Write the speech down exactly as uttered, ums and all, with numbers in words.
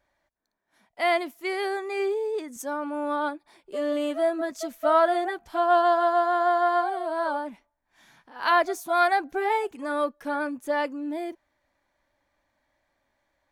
And if you need someone, you're leaving but you're falling apart. I just wanna break no contact, maybe.